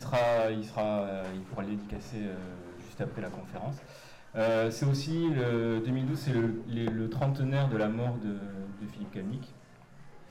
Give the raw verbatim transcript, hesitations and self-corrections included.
Il sera, il sera, il pourra le dédicacer euh, juste après la conférence. Euh, c'est aussi le deux mille douze, c'est le, le, le trentenaire de la mort de, de Philippe Kalnick.